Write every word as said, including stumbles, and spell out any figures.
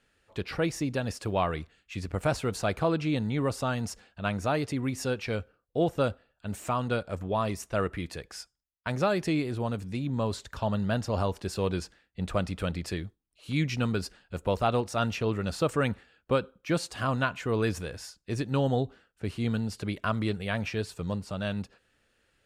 To Tracy Dennis Tewari. She's a professor of psychology and neuroscience, an anxiety researcher, author, and founder of Wise Therapeutics. Anxiety is one of the most common mental health disorders in twenty twenty-two. Huge numbers of both adults and children are suffering, but just how natural is this? Is it normal for humans to be ambiently anxious for months on end?